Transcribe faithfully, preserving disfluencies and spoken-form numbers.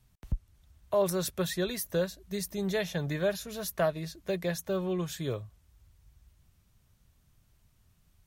Els especialistes distingeixen diversos estadis d'aquesta evolució.